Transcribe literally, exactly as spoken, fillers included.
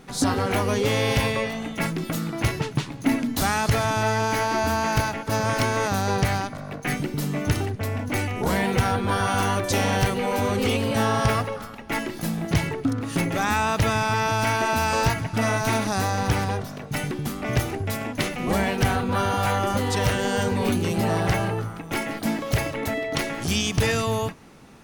sana logoye Baba. When I'm out and morning up Baba. When I'm out and morning up He built